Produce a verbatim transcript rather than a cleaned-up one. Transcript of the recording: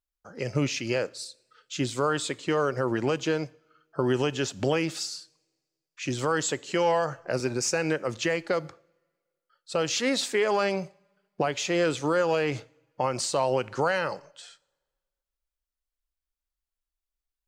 in who she is. She's very secure in her religion, her religious beliefs. She's very secure as a descendant of Jacob. So she's feeling like she is really on solid ground.